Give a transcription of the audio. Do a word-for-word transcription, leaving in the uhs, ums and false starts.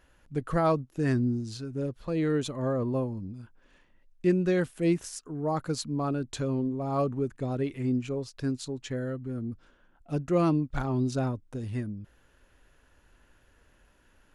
The crowd thins, the players are alone. In their faith's raucous monotone, loud with gaudy angels, tinsel cherubim, a drum pounds out the hymn.